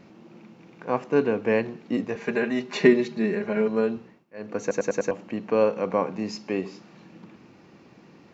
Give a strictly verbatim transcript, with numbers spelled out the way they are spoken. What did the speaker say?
After the ban, it definitely changed the environment and perception of people about this space.